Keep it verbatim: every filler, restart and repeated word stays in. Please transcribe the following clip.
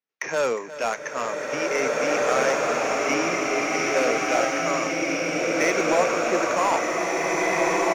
co dot com. D A V I D C O dot com. David, welcome to the call.